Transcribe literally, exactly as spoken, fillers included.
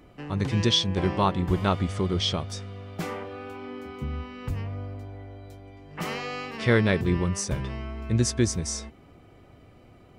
on the condition that her body would not be photoshopped. Keira Knightley once said, "In this business,